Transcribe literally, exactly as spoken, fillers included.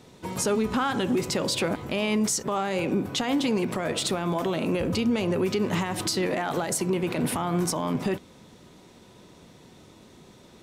So we partnered with Telstra, and by changing the approach to our modelling, it did mean that we didn't have to outlay significant funds on purchasing